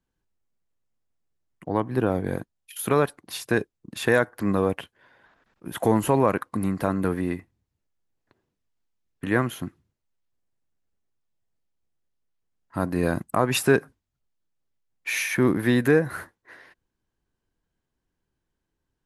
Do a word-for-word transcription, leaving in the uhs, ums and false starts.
Olabilir abi ya. Şu sıralar işte şey aklımda var. Konsol var, Nintendo Wii. Biliyor musun? Hadi ya. Abi işte şu Wii'de